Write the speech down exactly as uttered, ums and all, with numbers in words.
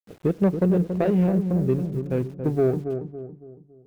Es wird noch von den Freiherren von Lindenfeld bewohnt.